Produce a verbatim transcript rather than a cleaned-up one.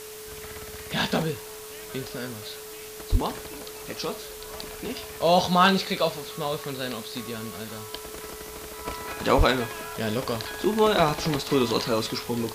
Ja, Double. Wenigstens irgendwas. Super. Headshots. Nicht? Och man, ich krieg auf aufs Maul von seinen Obsidian, Alter. Hat er auch eine? Ja, locker. Super, er hat schon das Todesurteil ausgesprochen bekommen.